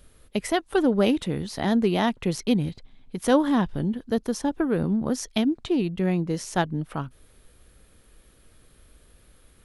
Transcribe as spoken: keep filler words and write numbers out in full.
Except for the waiters and the actors in it, it so happened that the supper room was empty during this sudden frolic.